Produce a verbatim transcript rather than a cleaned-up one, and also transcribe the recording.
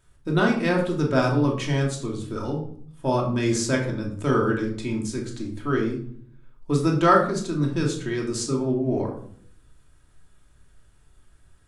The night after the Battle of Chancellorsville, fought May second and third, eighteen sixty-three, was the darkest in the history of the Civil War.